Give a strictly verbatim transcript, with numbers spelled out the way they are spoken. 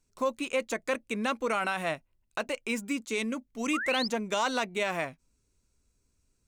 ਦੇਖੋ ਕਿ ਇਹ ਚੱਕਰ ਕਿੰਨਾ ਪੁਰਾਣਾ ਹੈ ਅਤੇ ਇਸ ਦੀ ਚੇਨ ਨੂੰ ਪੂਰੀ ਤਰ੍ਹਾਂ ਜੰਗਾਲ ਲੱਗ ਗਿਆ ਹੈ।